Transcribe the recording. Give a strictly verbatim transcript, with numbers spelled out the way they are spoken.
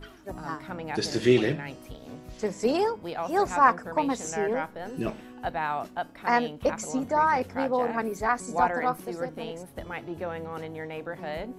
uh, coming up in twenty nineteen. Te veel? Heel vaak commercieel. Ja. En ik zie daar, ik weet wel organisaties dat erachter zitten. Things that might be going on in your neighborhood.